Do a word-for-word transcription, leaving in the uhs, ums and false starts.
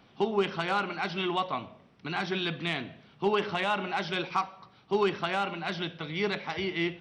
هو خيار من أجل الوطن، من أجل لبنان، هو خيار من أجل الحق، هو خيار من أجل التغيير الحقيقي